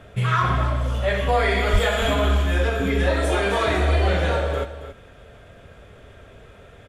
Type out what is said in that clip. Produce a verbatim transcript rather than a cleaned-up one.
E poi non si hanno